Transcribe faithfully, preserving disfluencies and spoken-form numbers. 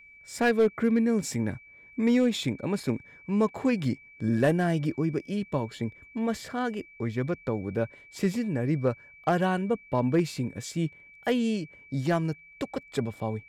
ꯁꯥꯏꯕꯔ-ꯀ꯭ꯔꯤꯃꯤꯅꯦꯜꯁꯤꯡꯅ ꯃꯤꯑꯣꯏꯁꯤꯡ ꯑꯃꯁꯨꯡ ꯃꯈꯣꯏꯒꯤ ꯂꯅꯥꯏꯒꯤ ꯑꯣꯏꯕ ꯏ-ꯄꯥꯎꯁꯤꯡ ꯃꯁꯥꯒꯤ ꯑꯣꯏꯖꯕ ꯇꯧꯕꯗ ꯁꯤꯖꯤꯟꯅꯔꯤꯕ ꯑꯔꯥꯟꯕ ꯄꯥꯝꯕꯩꯁꯤꯡ ꯑꯁꯤ ꯑꯩ ꯌꯥꯝꯅ ꯇꯨꯀꯠꯆꯕ ꯐꯥꯎꯏ꯫